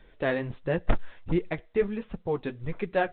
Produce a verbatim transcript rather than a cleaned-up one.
Stalin's death, he actively supported Nikita